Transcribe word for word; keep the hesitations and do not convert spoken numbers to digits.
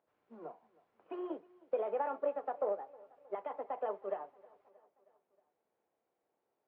No. Sí, se la llevaron presas a todas. La casa está clausurada.